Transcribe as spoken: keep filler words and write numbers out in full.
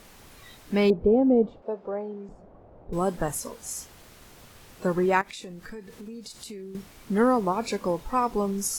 may damage the brain's blood vessels. The reaction could lead to neurological problems